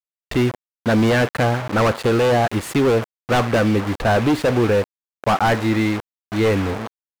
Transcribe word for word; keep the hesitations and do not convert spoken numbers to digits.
na miaka na wachelea, isiwe labda mmejitaabisha bure kwa ajili yenu.